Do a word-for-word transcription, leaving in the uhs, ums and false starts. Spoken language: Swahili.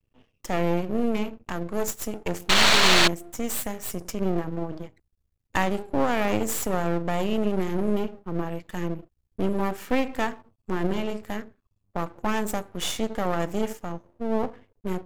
tarehe nne Agosti elfu moja mia tisa sitini na moja. Alikuwa rais wa arobaini na nne wa Marekani. Ni Mwafrika Mwamerika wa kwanza kushika wadhifa huo na